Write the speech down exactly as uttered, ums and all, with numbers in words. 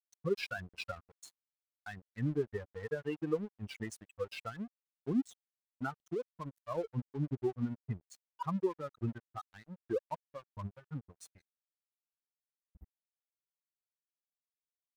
Holstein gestartet. Ein Ende der Bäderregelung in Schleswig-Holstein und nach Tod von Frau und ungeborenem Kind. Hamburger gründet Verein für Opfer von Behandlungsfehlern.